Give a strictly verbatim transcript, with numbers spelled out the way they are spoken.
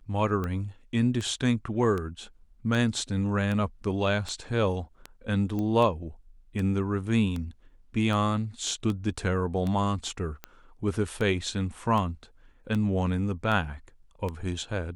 Muttering indistinct words, Manston ran up the last hill, and lo! in the ravine beyond stood the terrible monster, with a face in front and one in the back of his head.